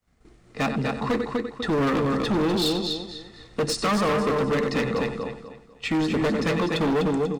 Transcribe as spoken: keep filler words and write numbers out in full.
gotten a quick, quick tour of the tools. Let's start off with the rectangle. Choose the rectangle tool.